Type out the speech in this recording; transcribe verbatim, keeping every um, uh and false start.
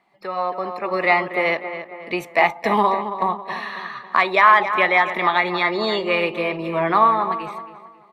controcorrente rispetto agli altri, alle altre magari mie amiche che mi dicono no, ma che